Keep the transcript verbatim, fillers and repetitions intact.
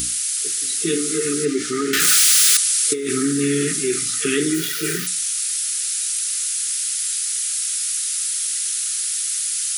इसके अंदर हमें दिखा रहे हैं कि हमने एक स्टाइल यूज़ किया।